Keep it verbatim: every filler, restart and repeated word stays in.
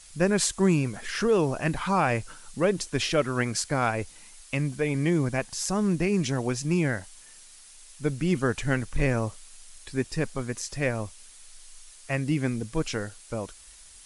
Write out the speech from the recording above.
Then a scream, shrill and high, rent the shuddering sky, and they knew that some danger was near. The beaver turned pale to the tip of its tail, and even the butcher felt